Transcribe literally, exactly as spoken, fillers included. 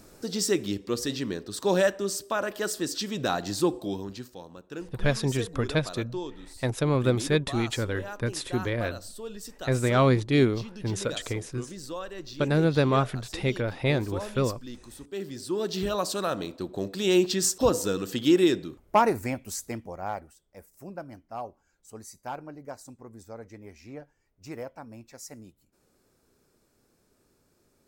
de seguir procedimentos corretos para que as festividades ocorram de forma tranquila. The passengers protested, and some of them said to each other, "That's too bad," as they always do in such cases, but none of them offered to take a hand with Philip. O supervisor de relacionamento com clientes, Rosano Figueiredo. Para eventos temporários, é fundamental solicitar uma ligação provisória de energia diretamente à CEMIG.